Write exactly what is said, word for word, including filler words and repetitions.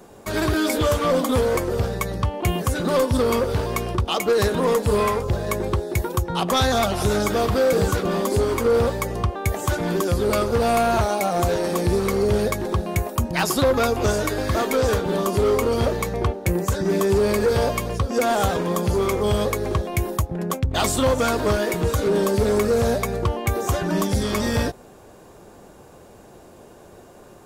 This one no grow, it's a no grow, I be no grow, I buy a share, I be no grow, it's a no grow, I saw my man, I be no grow, yeah, yeah, yeah, no grow, I saw my man, yeah, yeah, yeah.